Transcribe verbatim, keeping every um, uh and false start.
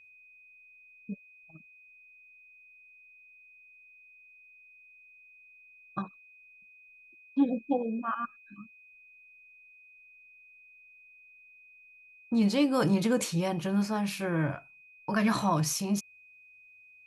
哦，天呐，你这个你这个体验真的算是，我感觉好新鲜。